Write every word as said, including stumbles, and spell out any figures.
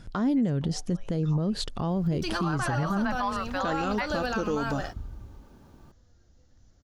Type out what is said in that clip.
I noticed that they most all had keys in them.